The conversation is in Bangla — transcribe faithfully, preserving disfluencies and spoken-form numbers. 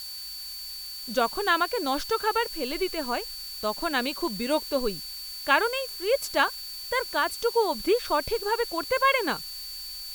যখন আমাকে নষ্ট খাবার ফেলে দিতে হয় তখন আমি খুব বিরক্ত হই কারণ এই ফ্রিজটা তার কাজটুকু অবধি সঠিকভাবে করতে পারে না!